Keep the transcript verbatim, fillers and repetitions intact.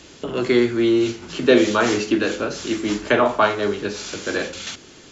Okay, we keep that in mind, we skip that first. If we cannot find, then we just circle that.